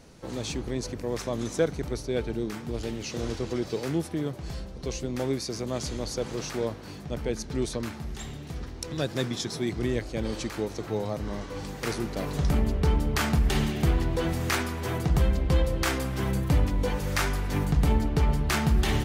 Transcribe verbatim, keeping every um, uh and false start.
Нашій Українській Православній Церкві, предстоятелю блаженнішому митрополіту Онуфрію, тому що він молився за нас і у нас все пройшло на п'ять з плюсом. Навіть в найбільших своїх мріях я не очікував такого гарного результату.